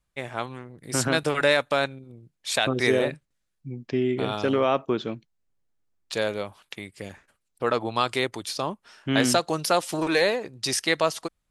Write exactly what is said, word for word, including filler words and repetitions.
ये हम इसमें थोड़े अपन शातिर है। होशियार। ठीक है, चलो हाँ आप पूछो। चलो ठीक है। थोड़ा घुमा के पूछता हूँ। हम्म। ऐसा कौन सा फूल है जिसके पास कोई